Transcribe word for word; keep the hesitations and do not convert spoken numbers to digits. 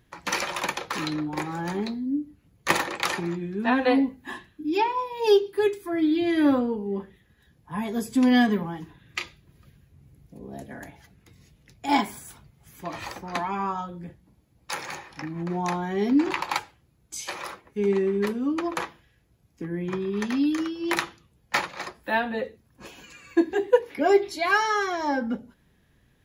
One, two. Found it. Yay! Good for you. All right, let's do another one. Letter F for frog. One, two, three. Found it. Good job.